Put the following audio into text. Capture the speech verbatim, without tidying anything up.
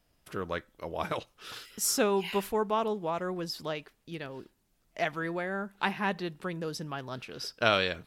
after like a while. So before bottled water was like, you know, everywhere, I had to bring those in my lunches. Oh yeah.